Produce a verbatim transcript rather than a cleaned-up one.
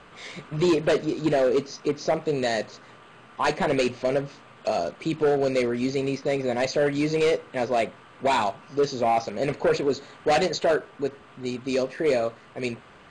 the but you know it's it's something that I kind of made fun of uh, people when they were using these things, and then I started using it, and I was like, wow, this is awesome. And of course it was, well, I didn't start with the the El Trio. I mean,